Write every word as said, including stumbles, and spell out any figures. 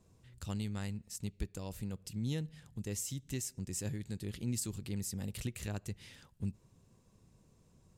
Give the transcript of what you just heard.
kann ich mein Snippet daraufhin optimieren und er sieht es und es erhöht natürlich in die Suchergebnisse meine Klickrate und